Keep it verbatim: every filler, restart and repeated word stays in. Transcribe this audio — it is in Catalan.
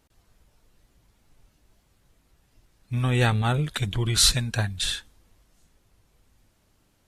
No hi ha mal que duri cent anys.